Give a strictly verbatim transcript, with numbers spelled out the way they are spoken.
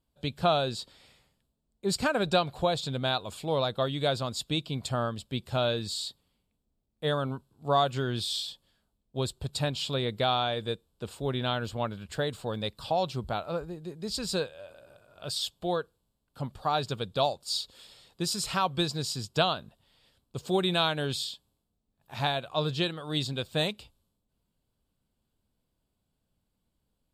because it was kind of a dumb question to Matt LaFleur. Like, are you guys on speaking terms because Aaron Rodgers was potentially a guy that the 49ers wanted to trade for, and they called you about it? This is a, a sport comprised of adults. This is how business is done. The 49ers had a legitimate reason to think